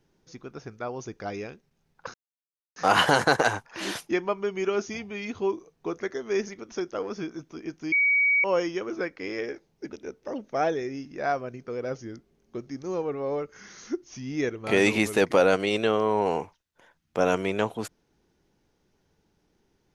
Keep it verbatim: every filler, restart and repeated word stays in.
cincuenta centavos se callan. Y el man me miró así y me dijo, contra que me dé cincuenta centavos estoy... estoy... Oye, yo me saqué cincuenta centavos, vale, y ya, manito, gracias. Continúa, por favor. Sí, hermano. ¿Qué dijiste? Porque... Para mí no... Para mí no justifica.